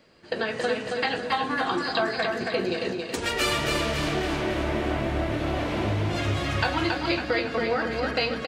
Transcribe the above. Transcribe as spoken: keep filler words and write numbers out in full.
Tonight, Planet Palmer on Star Trek Continues. I wanted to take a break from work to thank